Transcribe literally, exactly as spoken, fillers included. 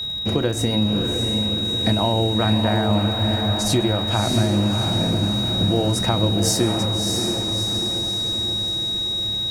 Put us in an old run-down studio apartment, walls covered with soot.